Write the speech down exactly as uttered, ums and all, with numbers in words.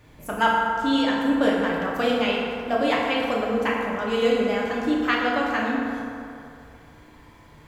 สำหรับที่ที่เปิดใหม่เราก็ยังไงเราก็อยากให้คนมารู้จักของเราเยอะๆอยู่แล้วทั้งที่พักแล้วก็ทั้ง